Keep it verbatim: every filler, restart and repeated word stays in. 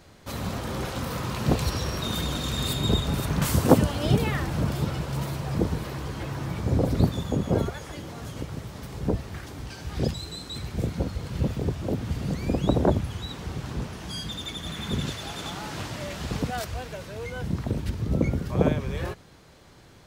Hola, bienvenido.